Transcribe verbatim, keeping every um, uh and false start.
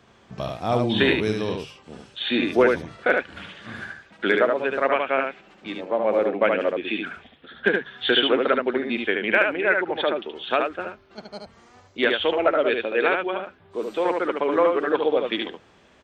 A uno, sí, B dos. Sí, bueno. Plegamos de trabajar y nos vamos a dar un baño a la piscina. Se sube el trampolín y dice, mira, mira cómo salto. Salta y asoma la cabeza del agua con todos los pelos para un lado y con el ojo vacío.